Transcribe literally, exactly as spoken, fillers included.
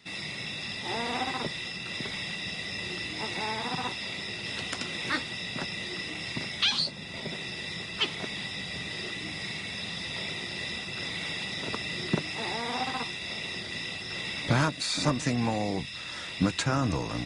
Perhaps something more maternal and